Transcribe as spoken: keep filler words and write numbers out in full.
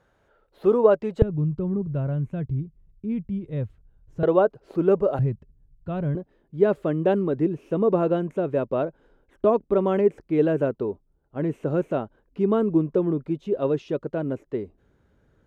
सुरुवातीच्या गुंतवणूकदारांसाठी E T F सर्वात सुलभ आहेत, कारण या फंडांमधील समभागांचा व्यापार स्टॉकप्रमाणेच केला जातो आणि सहसा किमान गुंतवणुकीची आवश्यकता नसते.